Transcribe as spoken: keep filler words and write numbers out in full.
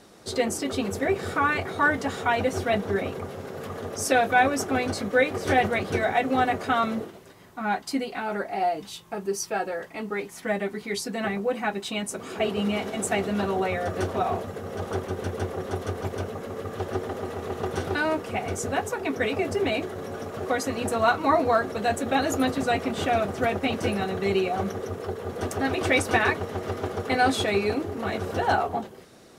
And stitching, it's very high, hard to hide a thread break. So if I was going to break thread right here, I'd want to come uh, to the outer edge of this feather and break thread over here, so then I would have a chance of hiding it inside the middle layer of the quilt. Okay, so that's looking pretty good to me. Of course it needs a lot more work, but that's about as much as I can show of thread painting on a video. Let me trace back and I'll show you my fill.